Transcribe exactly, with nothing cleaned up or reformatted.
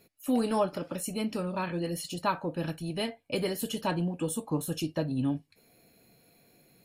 Fu inoltre presidente onorario delle società cooperative e delle società di mutuo soccorso cittadino.